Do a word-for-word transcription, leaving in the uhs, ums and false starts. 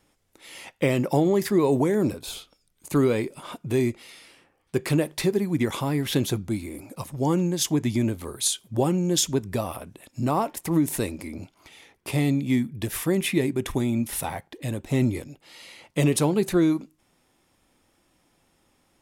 And only through awareness, through a the the connectivity with your higher sense of being, of oneness with the universe, oneness with God, not through thinking, can you differentiate between fact and opinion. And it's only through